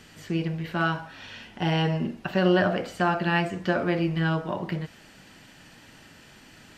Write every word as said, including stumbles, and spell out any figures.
Sweden before. Um, I feel a little bit disorganised. I don't really know what we're going to